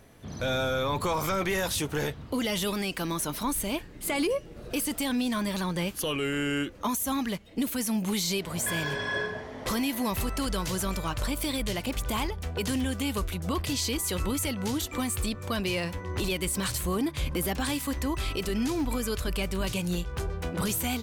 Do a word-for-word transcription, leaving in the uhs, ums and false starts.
Euh, encore vingt bières, s'il vous plaît. Où la journée commence en français, salut, et se termine en néerlandais. Salut. Ensemble, nous faisons bouger Bruxelles. Prenez-vous en photo dans vos endroits préférés de la capitale et downloadez vos plus beaux clichés sur bruxellesbouge point stip point b e. Il y a des smartphones, des appareils photo et de nombreux autres cadeaux à gagner. Bruxelles,